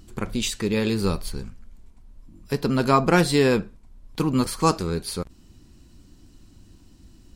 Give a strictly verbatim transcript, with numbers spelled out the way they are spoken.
в практической реализации. Это многообразие трудно схватывается.